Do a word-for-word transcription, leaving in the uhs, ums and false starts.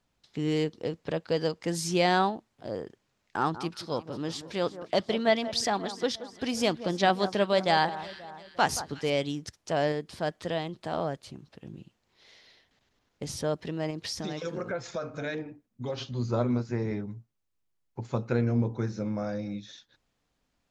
que eh, para cada ocasião eh, há um tipo de roupa, mas para ele- a primeira impressão, mas depois, por exemplo, quando já vou trabalhar, pá, se puder ir de, tá- de fato de treino, está ótimo para mim. É só a primeira impressão Sim, é eu por que. acaso fato de treino gosto de usar, mas é o fato de treino é uma coisa mais.